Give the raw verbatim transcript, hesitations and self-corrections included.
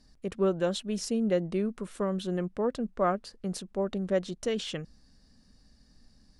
It will thus be seen that dew performs an important part in supporting vegetation.